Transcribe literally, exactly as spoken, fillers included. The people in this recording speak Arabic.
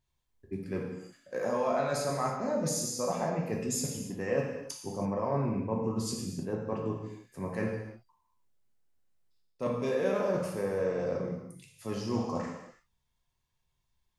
كليب. هو انا سمعتها بس الصراحه يعني كانت لسه في البدايات، وكان مروان بابلو لسه في البدايات برضو في مكان. طب ايه رايك في في الجوكر؟